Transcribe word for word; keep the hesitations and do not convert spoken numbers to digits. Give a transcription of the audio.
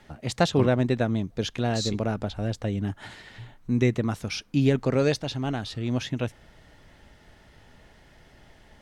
Esta seguramente también, pero es que la de temporada sí. pasada está llena de temazos. Y el correo de esta semana, seguimos sin recibir.